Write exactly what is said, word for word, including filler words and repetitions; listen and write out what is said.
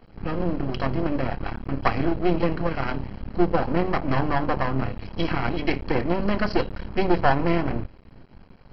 แล้วมึงดูตอนที่มันแดดอ่ะมันปล่อยให้ลูกวิ่งเล่นทั่วร้านกูบอกแม่งแบบน้องๆเบาๆหน่อยอีหาอีเด็กเปรตแม่งแม่งก็เสือกวิ่งไปฟ้องแม่มัน